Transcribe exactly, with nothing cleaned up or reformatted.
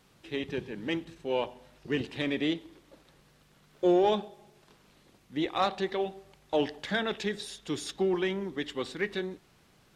meant for Will Kennedy, or the article Alternatives to Schooling, which was written